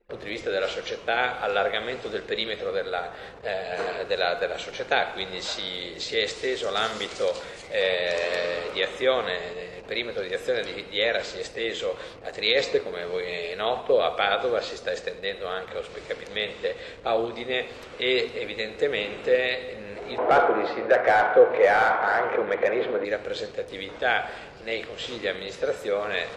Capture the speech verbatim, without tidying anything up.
Dal punto di vista della società, allargamento del perimetro della, eh, della, della società, quindi si, si è esteso l'ambito eh, di azione, il perimetro di azione di, di ERA si è esteso a Trieste, come voi è noto, a Padova, si sta estendendo anche auspicabilmente a Udine e evidentemente il patto di sindacato, che ha anche un meccanismo di rappresentatività nei consigli di amministrazione,